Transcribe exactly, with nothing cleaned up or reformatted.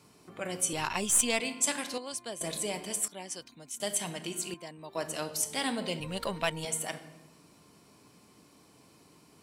კორპორაცია აისიარი საქართველოს ბაზარზე ათას ცხრაას ოთხმოცდათვრამეტი წლიდან მოღვაწეობს და რამოდენიმე კომპანიას